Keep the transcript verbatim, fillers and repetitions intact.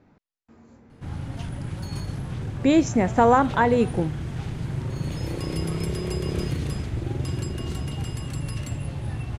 Песня «Салам алейкум».